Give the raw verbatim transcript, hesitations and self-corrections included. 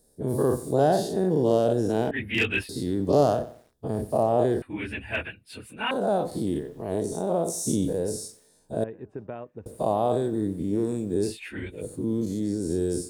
For flesh and blood has not revealed this to you, but my Father who is in heaven. So it's not about here, right? It's not about Cephas. Uh, it's about the Father revealing this truth of who Jesus is